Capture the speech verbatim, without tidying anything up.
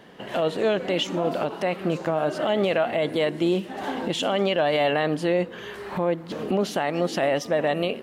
Az öltésmód, a technika az annyira egyedi, és annyira jellemző, hogy muszáj, muszáj ezt bevenni.